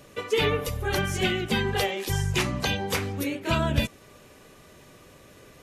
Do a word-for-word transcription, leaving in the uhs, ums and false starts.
Difference in